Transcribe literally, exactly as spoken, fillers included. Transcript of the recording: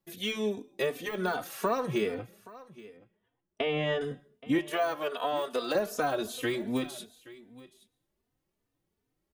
if you if you're not from here and you're driving on the left side of the street, which